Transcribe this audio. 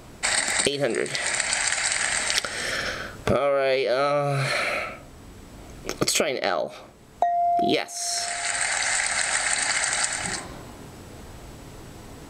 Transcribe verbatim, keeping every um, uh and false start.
eight hundred. Alright, uh... let's try an L. Yes.